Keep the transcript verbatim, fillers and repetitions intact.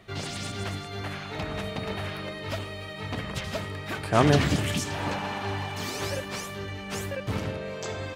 Come here.